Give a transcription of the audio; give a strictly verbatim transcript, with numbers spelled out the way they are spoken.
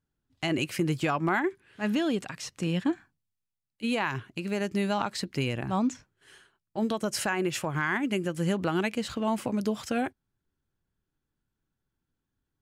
En ik vind het jammer. Maar wil je het accepteren? Ja, ik wil het nu wel accepteren. Want? Omdat het fijn is voor haar. Ik denk dat het heel belangrijk is gewoon voor mijn dochter.